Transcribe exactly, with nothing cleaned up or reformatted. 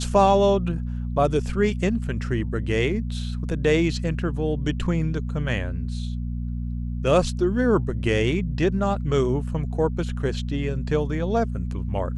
followed by the three infantry brigades with a day's interval between the commands. Thus the rear brigade did not move from Corpus Christi until the eleventh of March.